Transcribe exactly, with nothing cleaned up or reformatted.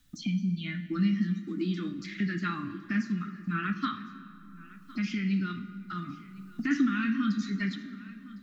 前几年国内很火的一种吃的叫甘肃麻麻辣烫，但是那个嗯，甘肃麻辣烫就是在